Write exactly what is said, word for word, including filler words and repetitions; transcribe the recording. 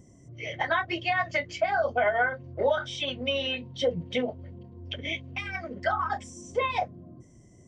and I began to tell her what she needed to do. And God said,